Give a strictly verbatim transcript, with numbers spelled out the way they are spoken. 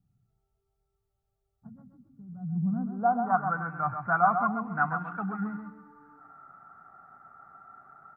اگر کسی غیبت بکنه لن یقبل الله صلاتمون، نمازش قبول نیست.